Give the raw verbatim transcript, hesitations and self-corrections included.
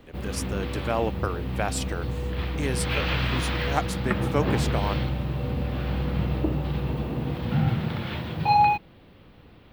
of this, the developer, investor, is uh, who's perhaps been focused on